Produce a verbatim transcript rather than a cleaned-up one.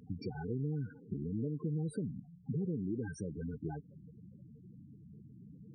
जाड़े में लंदन के मौसम धेरै निराशाजनक लाग्छ।